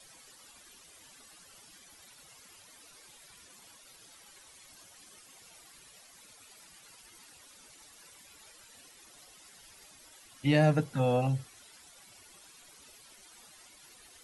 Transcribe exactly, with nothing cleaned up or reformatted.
Iya betul.